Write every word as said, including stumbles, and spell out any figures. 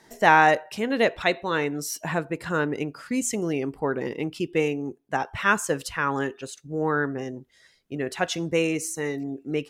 that candidate pipelines have become increasingly important in keeping that passive talent just warm and, you know, touching base and making